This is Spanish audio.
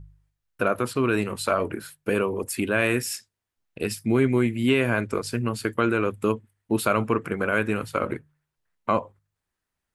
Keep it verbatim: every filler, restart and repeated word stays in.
Trata sobre dinosaurios, pero Godzilla es, es muy, muy vieja, entonces no sé cuál de los dos usaron por primera vez dinosaurios. Oh,